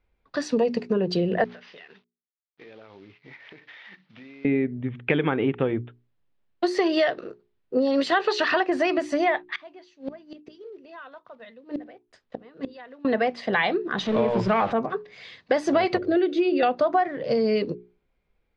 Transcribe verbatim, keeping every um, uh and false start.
قسم بايو تكنولوجي للأسف يعني. يا لهوي. دي دي بتتكلم عن ايه طيب؟ بص هي يعني مش عارفة اشرحها لك ازاي، بس هي حاجة شويتين ليها علاقة بعلوم النبات. تمام، هي علوم النبات في العام عشان هي في اه. زراعة طبعا. بس اه بايو طبعا. تكنولوجي يعتبر آه،